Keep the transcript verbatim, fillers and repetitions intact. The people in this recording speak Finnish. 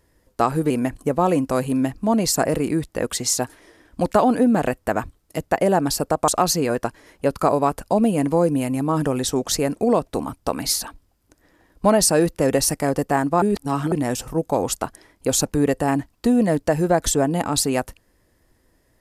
hyviimme ja valintoihimme monissa eri yhteyksissä, mutta on ymmärrettävä, että elämässä tapahtuu asioita, jotka ovat omien voimien ja mahdollisuuksien ulottumattomissa. Monessa yhteydessä käytetään vain tyyneysrukousta, jossa pyydetään tyyneyttä hyväksyä ne asiat,